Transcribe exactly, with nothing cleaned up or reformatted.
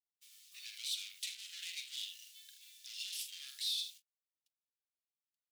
In episode two hundred eighty-one, the hoof marks.